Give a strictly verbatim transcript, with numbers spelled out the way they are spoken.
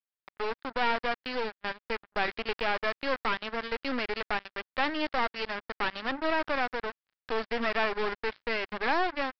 रोज सुबह आ जाती हूँ, नल से बाल्टी लेके आ जाती हूँ और पानी भर लेती हूँ, मेरे लिए पानी बचता नहीं है, तो आप ये नल से पानी मत भरा करा करो। तो उस दिन मेरा वोल्टेज से झगड़ा हो गया।